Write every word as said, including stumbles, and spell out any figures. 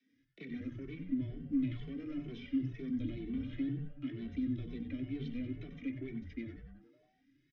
El algoritmo mejora la resolución de la imagen añadiendo detalles de alta frecuencia.